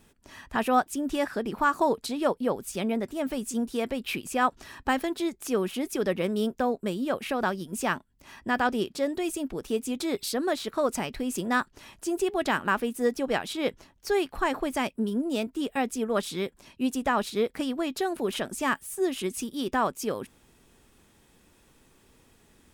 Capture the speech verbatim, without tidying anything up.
他说，津贴合理化后，只有有钱人的电费津贴被取消，百分之九十九的人民都没有受到影响。那到底针对性补贴机制什么时候才推行呢？经济部长拉菲兹就表示，最快会在明年第二季落实，预计到时可以为政府省下四十七亿到九